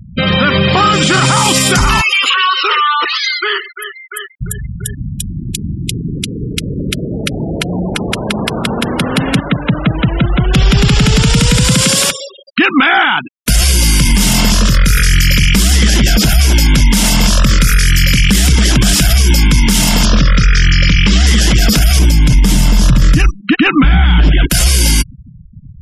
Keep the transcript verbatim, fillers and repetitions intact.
That burns your house down! Get mad! Get, get mad!